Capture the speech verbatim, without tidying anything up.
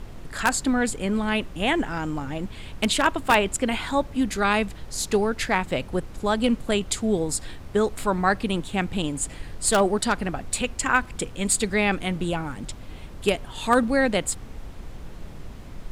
customers inline and online. And Shopify, it's going to help you drive store traffic with plug-and-play tools built for marketing campaigns. So we're talking about TikTok to Instagram and beyond. Get hardware that's